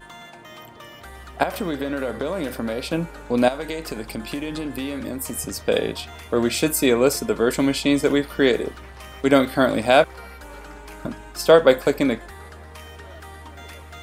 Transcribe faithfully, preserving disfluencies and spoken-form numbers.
After we've entered our billing information, we'll navigate to the Compute Engine V M Instances page, where we should see a list of the virtual machines that we've created. We don't currently have. Start by clicking the